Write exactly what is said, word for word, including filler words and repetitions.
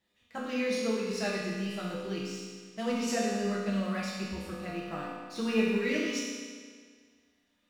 A couple of years ago, we decided to defund the police. Then we decided we weren't going to arrest people for petty crime. So we have really